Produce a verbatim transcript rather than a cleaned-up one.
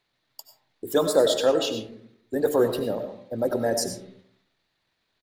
The film stars Charlie Sheen, Linda Fiorentino, and Michael Madsen.